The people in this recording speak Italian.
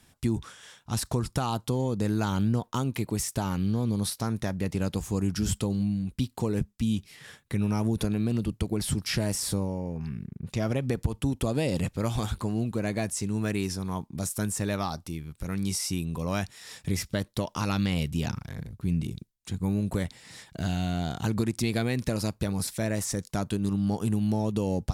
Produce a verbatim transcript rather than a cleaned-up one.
più ascoltato dell'anno anche quest'anno, nonostante abbia tirato fuori giusto un piccolo E P che non ha avuto nemmeno tutto quel successo che avrebbe potuto avere. Però comunque ragazzi i numeri sono abbastanza elevati per ogni singolo eh, rispetto alla media, eh, quindi cioè comunque eh, algoritmicamente lo sappiamo, Sfera è settato in un, mo- in un modo